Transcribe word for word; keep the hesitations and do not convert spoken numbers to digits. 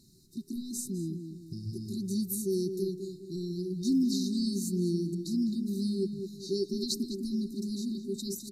прекрасный. Это традиция, это гимн жизни, гимн любви. И, конечно, когда мне предложили поучаствовать